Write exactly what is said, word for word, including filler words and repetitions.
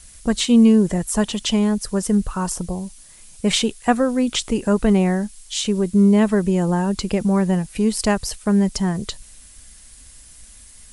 But she knew that such a chance was impossible. If she ever reached the open air, she would never be allowed to get more than a few steps from the tent.